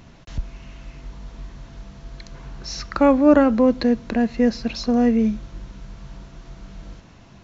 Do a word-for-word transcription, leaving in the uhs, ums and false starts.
с кого работает профессор соловей